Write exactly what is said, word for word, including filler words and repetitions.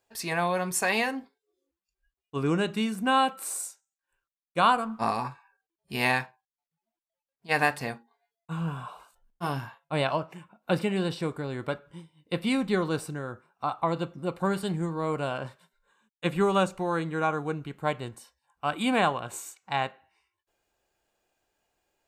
You know what I'm saying? Luna D's nuts. Got him. Uh, yeah. Yeah, that too. uh, oh, yeah. Oh, I was going to do this joke earlier, but if you, dear listener, uh, are the the person who wrote, uh, if you were less boring, your daughter wouldn't be pregnant, uh, email us at